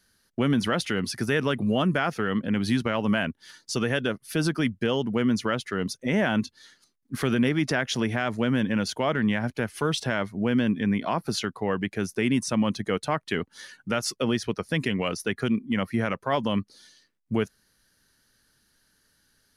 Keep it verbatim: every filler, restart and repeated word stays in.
women's restrooms because they had like one bathroom and it was used by all the men. So they had to physically build women's restrooms. And for the Navy to actually have women in a squadron, you have to first have women in the officer corps because they need someone to go talk to. That's at least what the thinking was. They couldn't, you know, if you had a problem with